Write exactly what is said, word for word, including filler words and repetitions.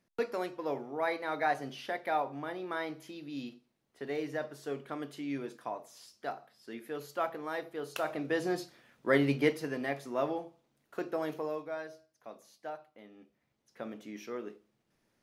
Click the link below right now, guys, and check out Money Mind T V. Today's episode coming to you is called Stuck. So you feel stuck in life, feel stuck in business, ready to get to the next level? Click the link below, guys. It's called Stuck, and it's coming to you shortly.